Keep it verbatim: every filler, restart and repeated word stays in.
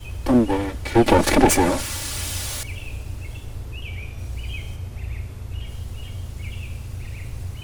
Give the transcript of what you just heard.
일단 뭐 계획이 어떻게 되세요?